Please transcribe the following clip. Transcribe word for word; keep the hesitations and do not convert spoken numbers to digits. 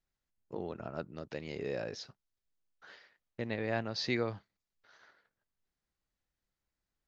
Uh, no, no, no tenía idea de eso. N B A no sigo.